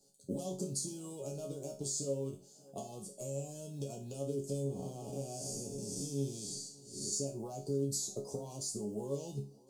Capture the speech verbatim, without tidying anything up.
Welcome to another episode of And Another Thing. Uh, set records across the world.